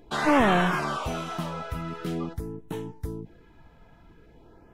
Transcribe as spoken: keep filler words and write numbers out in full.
hair,